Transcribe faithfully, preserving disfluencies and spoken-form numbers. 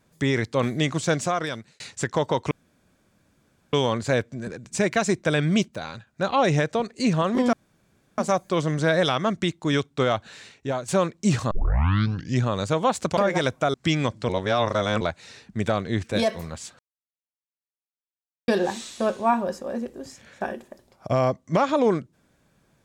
piirit on, niin kuin sen sarjan, se koko clue on se, että se ei käsittele mitään. Ne aiheet on ihan mitä mm. sattuu, semmoisia elämän pikkujuttuja ja se on ihan ihana. Se on vasta kaikille tälle pingottulovialreille, mitä on yhteiskunnassa. Jep. Kyllä, vahva suositus Seinfeld. Uh, mä haluan